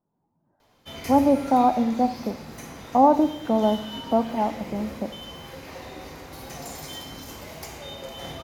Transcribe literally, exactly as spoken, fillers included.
When they saw injustice, all these scholars spoke out against it.